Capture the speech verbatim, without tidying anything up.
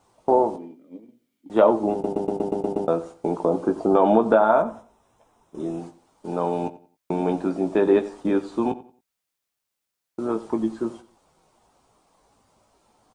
ouvi de algumas, enquanto isso não mudar e não tem muitos interesses que isso as políticas